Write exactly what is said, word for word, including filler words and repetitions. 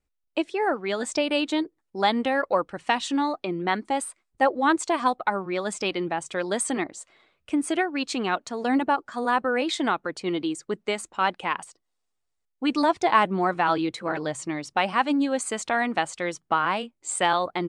If you're a real estate agent, lender, or professional in Memphis that wants to help our real estate investor listeners, consider reaching out to learn about collaboration opportunities with this podcast. We'd love to add more value to our listeners by having you assist our investors buy, sell, and